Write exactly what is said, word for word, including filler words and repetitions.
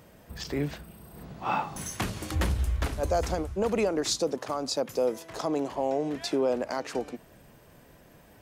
Steve? Wow. At that time, nobody understood the concept of coming home to an actual